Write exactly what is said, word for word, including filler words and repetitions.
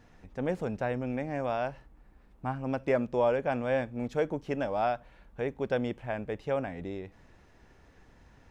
จะไม่สนใจมึงได้ไงวะมาเรามาเตรียมตัวด้วยกันเว้ยมึงช่วยกูคิดหน่อยว่าเฮ้ยกูจะมีแพลนไปเที่ยวไหนดี